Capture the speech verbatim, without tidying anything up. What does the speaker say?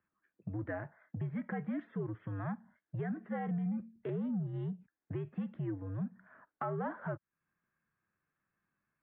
Bu da bizi kader sorusuna yanıt vermenin en iyi ve tek yolunun Allah hakkı